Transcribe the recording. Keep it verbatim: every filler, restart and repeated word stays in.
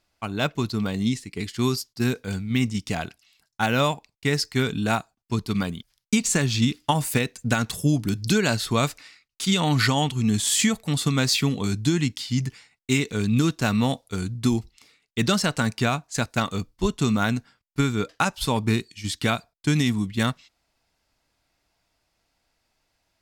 La potomanie, c'est quelque chose de euh, médical. Alors, qu'est-ce que la potomanie? Il s'agit en fait d'un trouble de la soif qui engendre une surconsommation euh, de liquide et euh, notamment euh, d'eau. Et dans certains cas, certains euh, potomanes peuvent absorber jusqu'à, tenez-vous bien,